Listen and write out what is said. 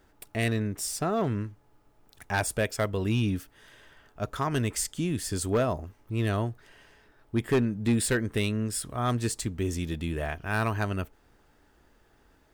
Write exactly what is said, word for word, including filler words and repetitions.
And in some aspects, I believe, a common excuse as well. You know, we couldn't do certain things. I'm just too busy to do that. I don't have enough